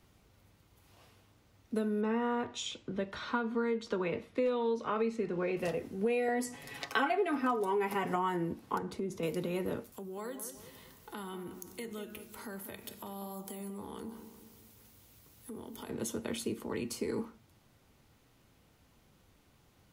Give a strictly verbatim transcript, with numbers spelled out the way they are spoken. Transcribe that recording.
the match, the coverage, the way it feels, obviously the way that it wears. I don't even know how long I had it on on Tuesday, the day of the awards. Um, it looked perfect all day long. And we'll apply this with our C forty-two.